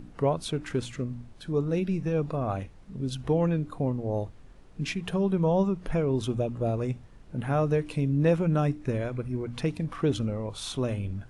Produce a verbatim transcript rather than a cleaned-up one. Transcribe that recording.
brought Sir Tristram to a lady thereby, who was born in Cornwall, and she told him all the perils of that valley, and how there came never knight there but he were taken prisoner or slain.